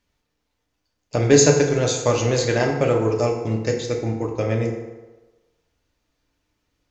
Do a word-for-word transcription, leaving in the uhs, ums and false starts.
També s'ha fet un esforç més gran per abordar el context de comportament intel·ligent.